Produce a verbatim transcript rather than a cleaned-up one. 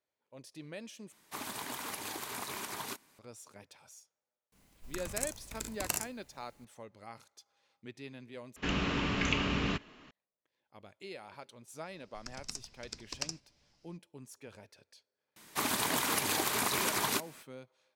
und die Menschen des Retters. Wir selbst hatten ja keine Taten vollbracht, mit denen wir uns... Aber er hat uns seine Barmherzigkeit geschenkt und uns gerettet. Taufe